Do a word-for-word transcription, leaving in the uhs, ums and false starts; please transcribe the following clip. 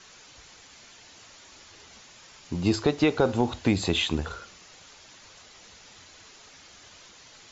Дискотека двухтысячных.